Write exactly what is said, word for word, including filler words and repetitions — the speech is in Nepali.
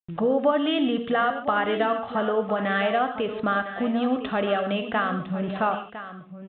गोबरले लिपलाप पारेर खलो बनाएर त्यसमा कुन्यु ठड्याउने काम हुन्छ।